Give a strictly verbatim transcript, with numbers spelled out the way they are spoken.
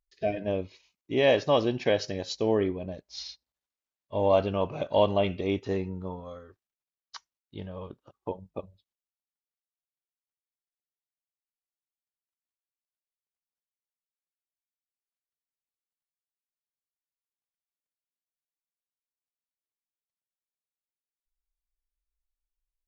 It's kind of, yeah, it's not as interesting a story when it's, oh, I don't know, about online dating or, you know, home comes.